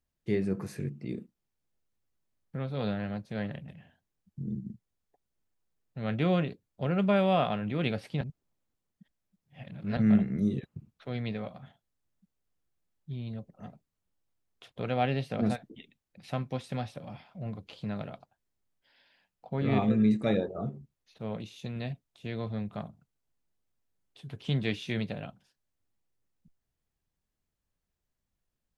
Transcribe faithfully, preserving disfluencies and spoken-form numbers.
継続するっていう。それはそうだね。間違いないね。うん、まあ、料理、俺の場合は、あの、料理が好きな、なんか、うん、いいそういう意味では、いいのかな。ちょっと俺はあれでしたわ。さっき散歩してましたわ。音楽聴きながら。こういう、あの短い間そう、一瞬ね、じゅうごふんかん。ちょっと近所一周みたいな。